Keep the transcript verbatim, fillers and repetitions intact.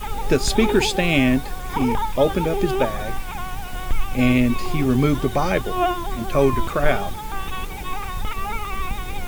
the speaker stand, he opened up his bag and he removed a Bible and told the crowd,